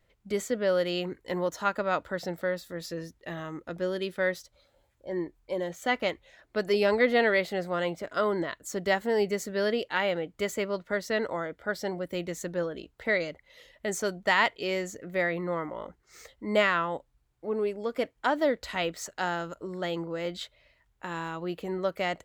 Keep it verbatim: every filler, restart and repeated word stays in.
disability, and we'll talk about person first versus um, ability first in in a second, but the younger generation is wanting to own that. So definitely disability. I am a disabled person or a person with a disability, period. And so that is very normal. Now, when we look at other types of language, uh, we can look at